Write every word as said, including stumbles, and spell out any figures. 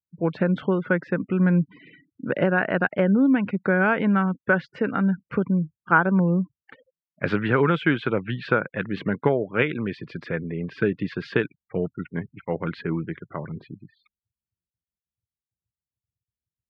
bruge tandtråd for eksempel, men er der, er der andet, man kan gøre, end at børste tænderne på den rette måde? Altså, vi har undersøgelser, der viser, at hvis man går regelmæssigt til tandlægen, så er de sig selv forebyggende i forhold til at udvikle parodontitis.